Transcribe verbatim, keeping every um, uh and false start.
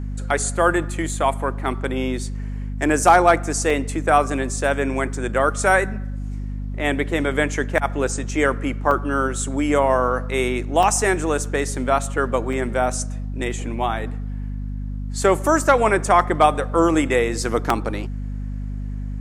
I started two software companies, and as I like to say, in two thousand seven went to the dark side and became a venture capitalist at G R P Partners. We are a Los Angeles-based investor, but we invest nationwide. So first I want to talk about the early days of a company.